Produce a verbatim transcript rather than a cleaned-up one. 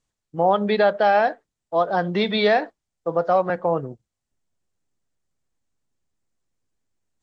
मौन भी रहता है और अंधी भी है। तो बताओ मैं कौन हूँ।